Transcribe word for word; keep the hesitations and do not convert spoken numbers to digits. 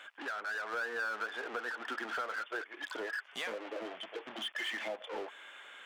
Ja, nou ja, wij, uh, wij, wij liggen natuurlijk in de veiligheidsregio Utrecht. Ja. En dan hebben we natuurlijk ook een discussie gehad over